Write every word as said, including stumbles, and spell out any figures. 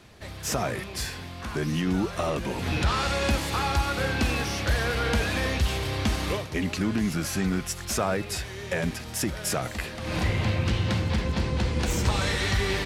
Zeit. The new album. Including the singles Zeit and Zickzack.